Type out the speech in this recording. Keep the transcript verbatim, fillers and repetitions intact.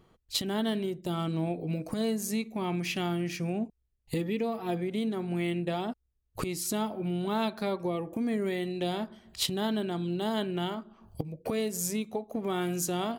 chinana n'itanu umukwezi kwa mushanju ebiro abiri na mwenda kwisa umwaka gwa rukumi rwenda chinana na munana omukwezi ko kubanza